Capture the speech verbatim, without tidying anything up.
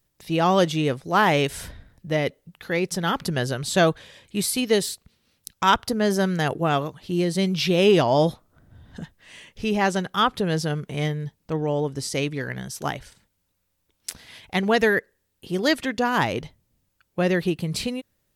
theology of life that creates an optimism. So you see this optimism that, well, he is in jail. He has an optimism in the role of the Savior in his life. And whether he lived or died, whether he continued